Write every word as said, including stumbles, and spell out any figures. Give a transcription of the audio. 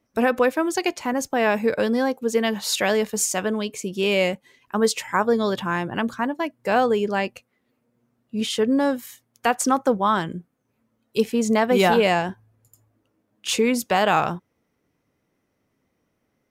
But her boyfriend was like a tennis player who only like was in Australia for seven weeks a year and was traveling all the time. And I'm kind of like, girly, like you shouldn't have, that's not the one. If he's never yeah. here, choose better.